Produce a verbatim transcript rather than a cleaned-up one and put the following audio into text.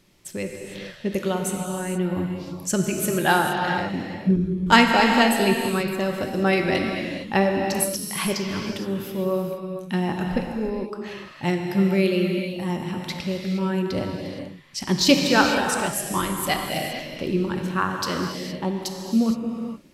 with with a glass of wine or something similar. Um, I find personally for myself at the moment, um, just heading out the door for uh, a quick walk um, can really uh, help to clear the mind and and shift you out of that stress mindset that, that you might have had, and and more